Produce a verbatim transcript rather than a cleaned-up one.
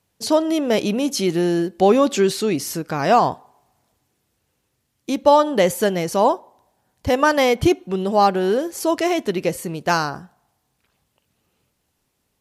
손님의 이미지를 보여줄 수 있을까요? 이번 레슨에서 대만의 팁 문화를 소개해 드리겠습니다.